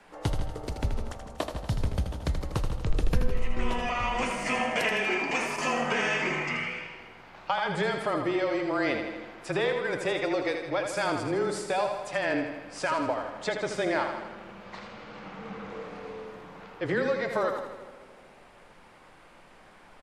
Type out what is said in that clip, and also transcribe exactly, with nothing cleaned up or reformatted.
Hi, I'm Jim from B O E Marine. Today we're going to take a look at Wet Sound's new Stealth ten soundbar. Check this thing out. If you're looking for a